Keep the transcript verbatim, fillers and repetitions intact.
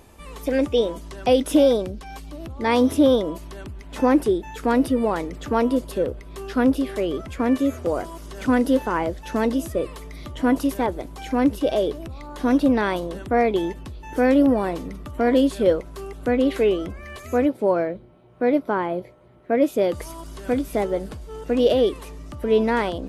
seventeen, eighteen, nineteen, twenty, twenty-one, twenty-two, twenty-three, twenty-four, twenty-five, twenty-six, twenty-seven, twenty-eight, twenty-nine, thirty, thirty-one, thirty-two, thirty-three, thirty-four, thirty-five, thirty-six, thirty-seven, thirty-eight, thirty-nine,